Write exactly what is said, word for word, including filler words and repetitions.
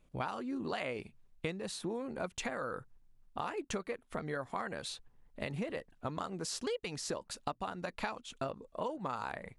While you lay in the swoon of terror, I took it from your harness and hid it among the sleeping silks upon the couch of Oh My.